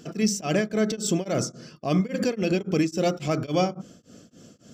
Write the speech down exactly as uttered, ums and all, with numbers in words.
रात्री साडे अकराच्या सुमारास आंबेडकर नगर परिसरात हा गवा